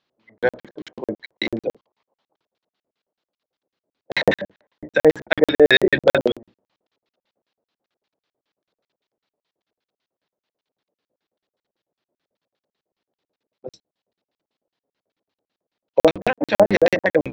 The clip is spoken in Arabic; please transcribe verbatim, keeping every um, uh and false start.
جرافيك شغل تقيل ده. أنت عايز حاجة اللي هي إيه البدوي دي. بس. هو البتاع مش عادي أي حاجة من